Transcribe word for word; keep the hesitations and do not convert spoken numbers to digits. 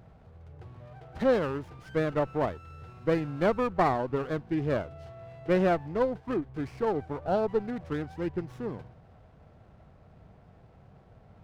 Hares stand upright. They never bow their empty heads. They have no fruit to show for all the nutrients they consume.